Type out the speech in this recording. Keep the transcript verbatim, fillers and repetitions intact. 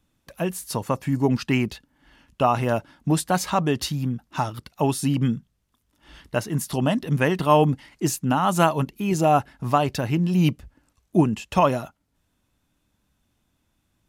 als zur Verfügung steht. Daher muss das Hubble-Team hart aussieben. Das Instrument im Weltraum ist NASA und E S A weiterhin lieb und teuer.